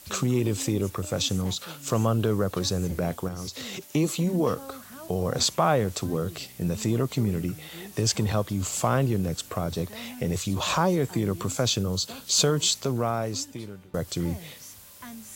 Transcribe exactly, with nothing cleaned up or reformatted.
creative theater professionals from underrepresented backgrounds. If you work or aspire to work in the theater community, this can help you find your next project. And if you hire theater professionals, search the RISE Theater Directory